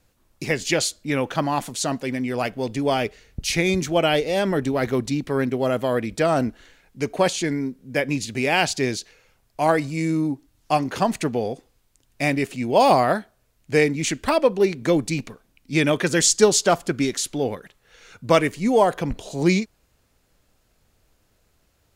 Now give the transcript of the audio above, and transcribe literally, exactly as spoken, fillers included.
has just, you know, come off of something and you're like, well, do I change what I am or do I go deeper into what I've already done? The question that needs to be asked is, are you uncomfortable? And if you are, then you should probably go deeper, you know, because there's still stuff to be explored. But if you are complete